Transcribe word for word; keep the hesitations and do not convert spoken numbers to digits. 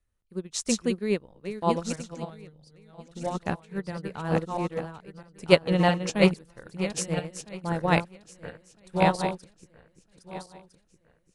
He would be distinctly agreeable. We follow her along, to walk after her down the aisle of the theater, to get in and out of trains with her, to say, my wife, to all sorts of people.